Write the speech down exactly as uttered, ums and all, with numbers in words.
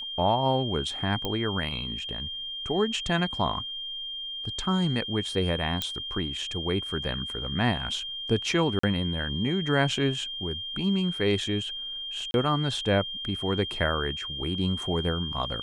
all was happily arranged, and towards ten o'clock, the time at which they had asked the priest to wait for them for the Mass, the children, in their new dresses, with beaming faces, stood on the step before the carriage waiting for their mother.